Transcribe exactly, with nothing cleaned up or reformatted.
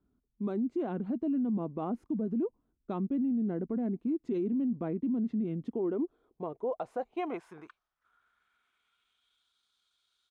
మంచి అర్హతలున్న మా బాస్కు బదులు కంపెనీని నడపడానికి చైర్మన్ బయటి మనిషిని ఎంచుకోవడం మాకు అసహ్యం వేసింది.